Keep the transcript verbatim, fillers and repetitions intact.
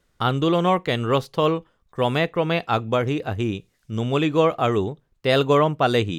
আন্দোলনৰ কেন্দ্ৰস্থল ক্ৰমে ক্ৰমে আগবাঢ়ি আহি নুমলীগড় আৰু তেলগৰম পালেহি